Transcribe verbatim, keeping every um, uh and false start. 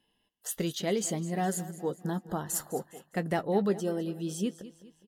Встречались они раз в год на Пасху, когда оба делали визит